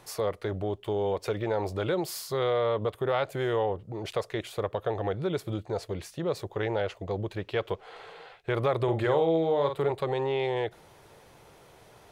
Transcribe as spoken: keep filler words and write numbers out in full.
ar tai būtų atsarginiams dalims, bet kuriuo atveju šitas skaičius yra pakankamai didelis, vidutinės valstybės, Ukraina, aišku, galbūt reikėtų ir dar daugiau, turint omeny,